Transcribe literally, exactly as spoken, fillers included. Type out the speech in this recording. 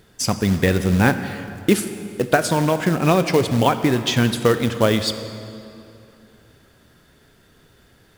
something better than that. If, if that's not an option, another choice might be to transfer it into a